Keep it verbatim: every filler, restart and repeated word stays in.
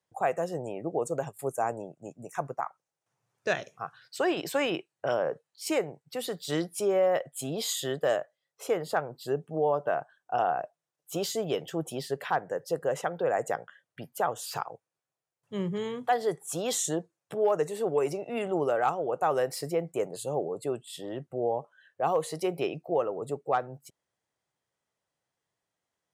快，但是你如果做的很复杂，你你你看不到。对啊，所以所以呃，线就是直接即时的线上直播的呃，即时演出即时看的这个相对来讲比较少。嗯哼，但是即时播的就是我已经预录了，然后我到了时间点的时候我就直播，然后时间点一过了我就关机。